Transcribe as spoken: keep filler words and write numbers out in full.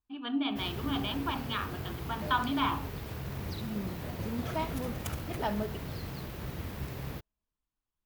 Cái vấn đề này đúng là đáng quan ngại và cần phải quan tâm đấy bà. Ừ, chính xác luôn. Nhất là mấy cái